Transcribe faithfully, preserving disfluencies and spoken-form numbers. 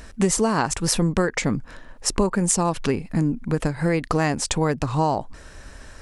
This last was from Bertram, spoken softly and with a hurried glance toward the hall.